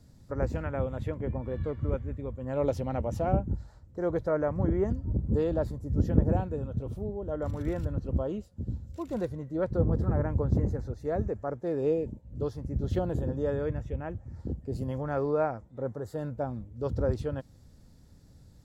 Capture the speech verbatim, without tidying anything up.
En relación a la donación que concretó el Club Atlético Peñarol la semana pasada, creo que esto habla muy bien de las instituciones grandes de nuestro fútbol, habla muy bien de nuestro país, porque en definitiva esto demuestra una gran conciencia social de parte de dos instituciones en el día de hoy nacional que sin ninguna duda representan dos tradiciones.